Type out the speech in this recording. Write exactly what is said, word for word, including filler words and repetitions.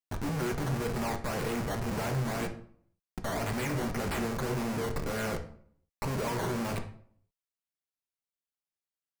Unnötig wird noch bei irgendwas sein, weil auf Mainboard platzieren können wird äh, gut ausgemacht.